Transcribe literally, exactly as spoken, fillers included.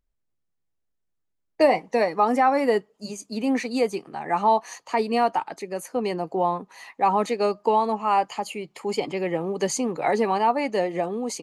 对对，王家卫的一一定是夜景的，然后他一定要打这个侧面的光，然后这个光的话，他去凸显这个人物的性格，而且王家卫的人物形